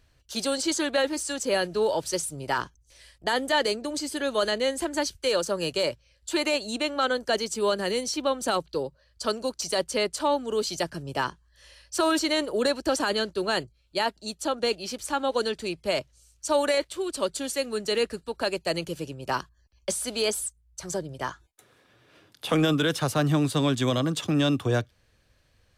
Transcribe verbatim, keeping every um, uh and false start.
기존 시술별 횟수 제한도 없앴습니다. 난자 냉동 시술을 원하는 삼십, 사십 대 여성에게 최대 이백만 원까지 지원하는 시범사업도 전국 지자체 처음으로 시작합니다. 서울시는 올해부터 사 년 동안 약 이천백이십삼억 원을 투입해 서울의 초저출생 문제를 극복하겠다는 계획입니다. 에스비에스 장선입니다. 청년들의 자산 형성을 지원하는 청년 도약